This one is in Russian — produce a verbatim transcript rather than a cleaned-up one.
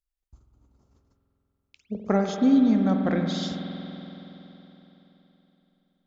Упражнение на пресс.